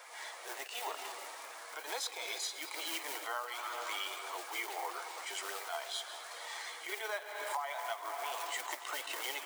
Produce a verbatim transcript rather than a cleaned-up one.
the keyword. But in this case, you can even vary the wheel order, which is really nice. You can do that via a number of means. You could pre-communicate